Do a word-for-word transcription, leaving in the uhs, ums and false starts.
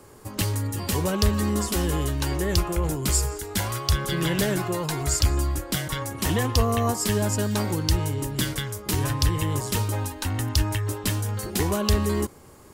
Ubalelizweni lenkosi, ngelenkosi, ngelenkosi yaseMangonini uyamizwa. Ubalelizweni